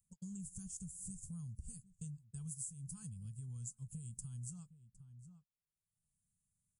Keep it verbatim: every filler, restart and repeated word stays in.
only fetched a fifth round pick, and that was the same timing. Like, it was, okay, time's up, time's up.